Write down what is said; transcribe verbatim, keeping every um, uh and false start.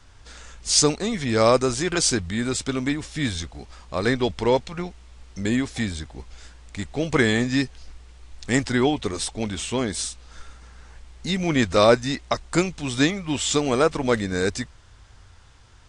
são enviadas e recebidas pelo meio físico, além do próprio meio físico, que compreende, entre outras condições, imunidade a campos de indução eletromagnética